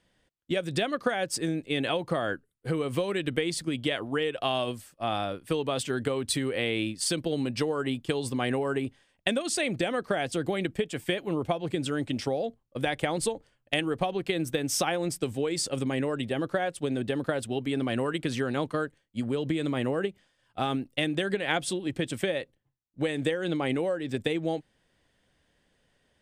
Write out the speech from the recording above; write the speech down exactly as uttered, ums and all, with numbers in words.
You have the Democrats in, in Elkhart who have voted to basically get rid of uh, filibuster, go to a simple majority, kills the minority. And those same Democrats are going to pitch a fit when Republicans are in control of that council, and Republicans then silence the voice of the minority Democrats when the Democrats will be in the minority, because you're in Elkhart, you will be in the minority. Um, and they're going to absolutely pitch a fit when they're in the minority that they won't